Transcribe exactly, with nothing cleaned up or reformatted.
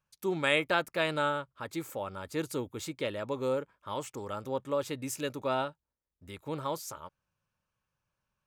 तूं मेळटात काय ना हाची फोनाचेर चवकशी केल्याबगर हांव स्टोरांत वतलों अशें दिसलें तुका? देखून हांव सामकों